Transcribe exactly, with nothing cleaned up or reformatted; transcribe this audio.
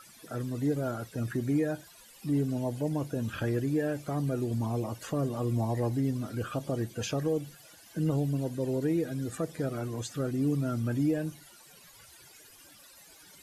المديرة التنفيذية لمنظمة خيرية تعمل مع الأطفال المعرضين لخطر التشرد، إنه من الضروري أن يفكر الأستراليون مليا